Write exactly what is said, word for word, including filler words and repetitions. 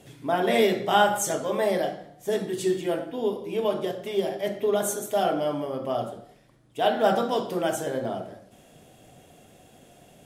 Ma lei è pazza com'era, sempre ci diceva tu, io voglio a te e tu lascia stare mamma e padre. Cioè allora ti porto una serenata.